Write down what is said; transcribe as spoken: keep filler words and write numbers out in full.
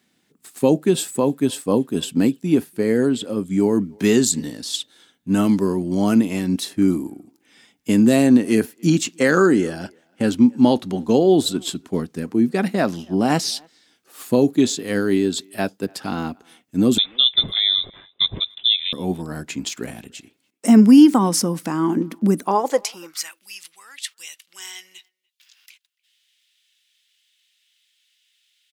Focus, focus, focus. Make the affairs of your business number one and two. And then if each area has m- multiple goals that support that, but we've got to have less focus areas at the top, and those are overarching strategy. And we've also found with all the teams that we've worked with, when